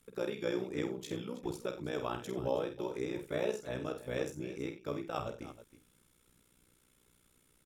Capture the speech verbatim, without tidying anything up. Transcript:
કરી ગયું એવું છેલ્લું પુસ્તક મેં વાંચ્યું હોય તો એ ફૈઝ અહેમદ ફૈઝની એક કવિતા હતી.